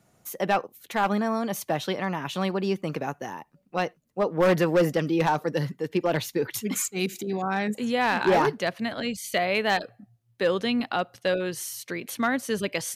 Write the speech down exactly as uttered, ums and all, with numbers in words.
about traveling alone, especially internationally. What do you think about that? What what words of wisdom do you have for the, the people that are spooked? Like safety wise? Yeah, yeah, I would definitely say that building up those street smarts is like a